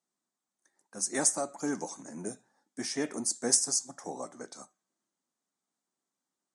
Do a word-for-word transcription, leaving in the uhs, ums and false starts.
Das erste Aprilwochenende beschert uns bestes Motorradwetter.